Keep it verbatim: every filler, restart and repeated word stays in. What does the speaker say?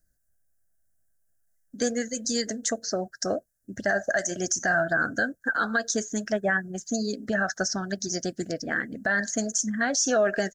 Denize girdim, çok soğuktu. Biraz aceleci davrandım ama kesinlikle gelmesi bir hafta sonra gidilebilir yani. Ben senin için her şeyi organize